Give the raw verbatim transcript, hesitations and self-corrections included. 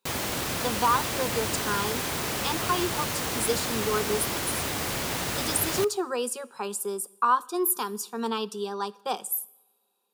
the value of your time, and how you hope to position your business. The decision to raise your prices often stems from an idea like this.